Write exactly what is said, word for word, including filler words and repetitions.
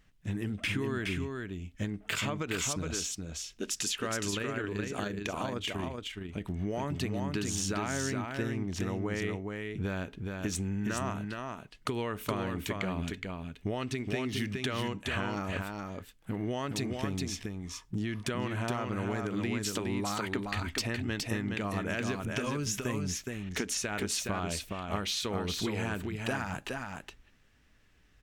and impurity, and, impurity, and covetousness, and covetousness that's described, that's described later, later as idolatry, idolatry, like wanting, like wanting and desiring, and desiring things, things in a way, in a way that, that is not, is not glorifying, glorifying to, God. to God, wanting things, wanting you, things don't you don't have, have. And wanting, and wanting things, things you don't you have don't in a way that leads to lack of contentment in God, as if those things could satisfy our soul. If we had that, that